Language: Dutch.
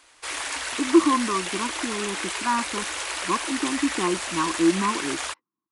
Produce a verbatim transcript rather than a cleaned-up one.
Ik begon door direct te leren graven wat identiteit nou eenmaal is.